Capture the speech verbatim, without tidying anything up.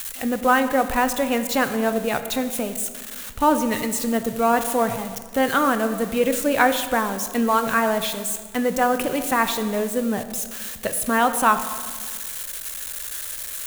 and the blind girl passed her hands gently over the upturned face, pausing an instant at the broad forehead, then on over the beautifully arched brows and long eyelashes, and the delicately fashioned nose and lips that smiled softly